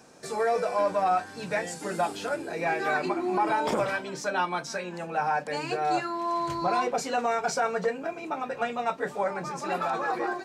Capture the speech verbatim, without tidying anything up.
World of uh, Events Production. Ayan, uh, maraming maraming salamat sa inyong lahat. And, uh, thank you! Marami pa sila mga kasama dyan. May mga, may mga performances silang gagawin.